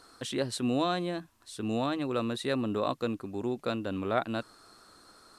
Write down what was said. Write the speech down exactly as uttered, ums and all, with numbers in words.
Syiah semuanya, semuanya ulama Syiah mendoakan keburukan dan melaknat